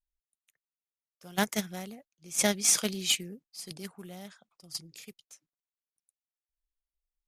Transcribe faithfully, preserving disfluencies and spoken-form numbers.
Dans l'intervalle, les services religieux se déroulèrent dans une crypte.